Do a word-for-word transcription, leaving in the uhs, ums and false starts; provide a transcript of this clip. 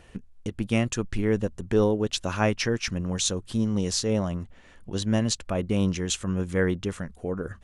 It began to appear that the bill which the High Churchmen were so keenly assailing was menaced by dangers from a very different quarter.